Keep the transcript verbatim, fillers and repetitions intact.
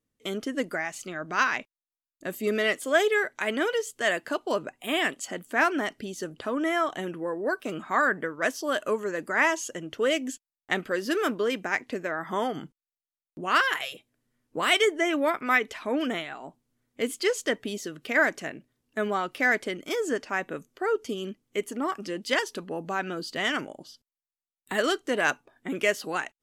into the grass nearby. A few minutes later, I noticed that a couple of ants had found that piece of toenail and were working hard to wrestle it over the grass and twigs and presumably back to their home. Why? Why did they want my toenail? It's just a piece of keratin, and while keratin is a type of protein, it's not digestible by most animals. I looked it up, and guess what?